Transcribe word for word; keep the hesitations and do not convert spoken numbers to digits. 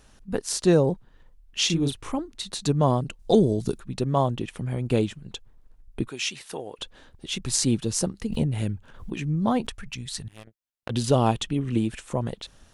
But still, she was prompted to demand all that could be demanded from her engagement, because she thought that she perceived a something in him which might produce in him a desire to be relieved from it.